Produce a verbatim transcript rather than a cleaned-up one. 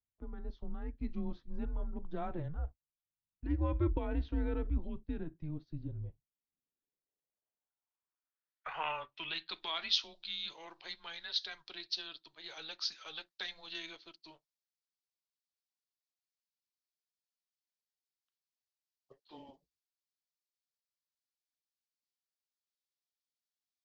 पे मैंने सुना है कि जो सीजन में हम लोग जा रहे हैं ना, लाइक वहाँ पे बारिश वगैरह भी होती रहती है उस सीजन में। हाँ तो लाइक बारिश होगी और भाई माइनस टेम्परेचर, तो भाई अलग से अलग टाइम हो जाएगा फिर तो। तो